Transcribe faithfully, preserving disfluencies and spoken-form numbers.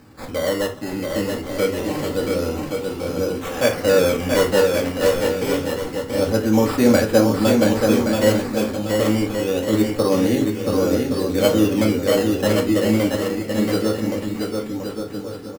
لعلكم هذا الموسم اعتمد الكتروني الكتروني